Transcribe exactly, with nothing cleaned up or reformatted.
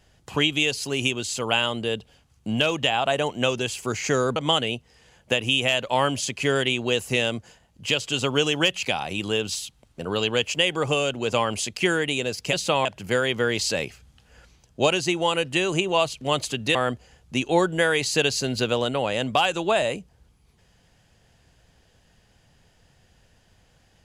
Previously, he was surrounded, no doubt, I don't know this for sure, but money, that he had armed security with him just as a really rich guy. He lives in a really rich neighborhood with armed security and is kept very, very safe. What does he want to do? He wants to disarm the ordinary citizens of Illinois. And by the way,